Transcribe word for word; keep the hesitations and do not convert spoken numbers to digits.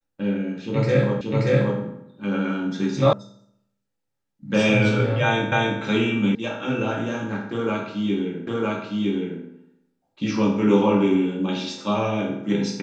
Euh, je sais pas Ok, si tu vois, je sais pas ok. si tu vois. Euh, c'est, c'est, Non, ça me ben, dit euh, il y a rien. un, un crime, il y a un là, il y a un acteur là qui, euh, là qui, euh, qui joue un peu le rôle de magistrat, et puis